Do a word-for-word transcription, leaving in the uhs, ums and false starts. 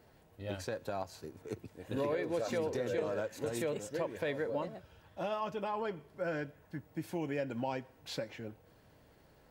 Yeah. Except us. Rory, what's your, what's your, what's your top really favourite one? Yeah. Uh, I don't know. I went uh, before the end of my section.